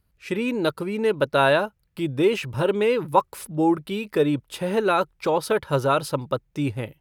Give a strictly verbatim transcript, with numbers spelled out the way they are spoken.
श्री नक़वी ने बताया कि देश भर में वक़्फ़ बोर्ड की करीब छह लाख चौसठ हजार संपत्ति हैं।